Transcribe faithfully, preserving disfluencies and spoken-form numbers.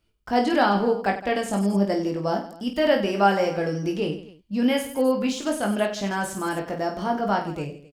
ಖಜುರಾಹೊ ಕಟ್ಟಡ ಸಮೂಹದಲ್ಲಿರುವ ಇತರ ದೇವಾಲಯಗಳೊಂದಿಗೆ ಯುನೆಸ್ಕೋ ವಿಶ್ವ ಸಂರಕ್ಷಣಾ ಸ್ಮಾರಕದ ಭಾಗವಾಗಿದೆ.